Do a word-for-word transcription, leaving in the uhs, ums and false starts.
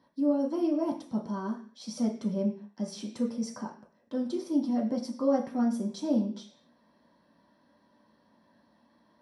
"You are very wet, Papa," she said to him as she took his cup. "Don't you think you had better go at once and change?"